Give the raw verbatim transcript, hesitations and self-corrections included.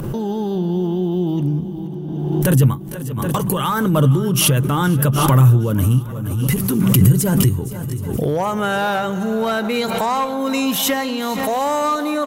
तर्जमा, और कुरान मरदूद शैतान का पढ़ा हुआ नहीं, फिर तुम किधर जाते हो? वमा हुवा बिक़ौलि शैतान